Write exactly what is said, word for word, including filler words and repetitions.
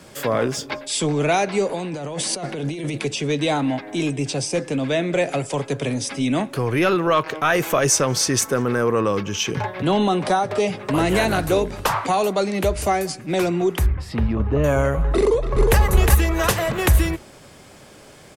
Files. Su Radio Onda Rossa per dirvi che ci vediamo il diciassette novembre al Forte Prenestino con Real Rock Hi-Fi Sound System neurologici. Non mancate, Mañana Dope, Paolo Baldini Dope Files, Melon Mood. See you there.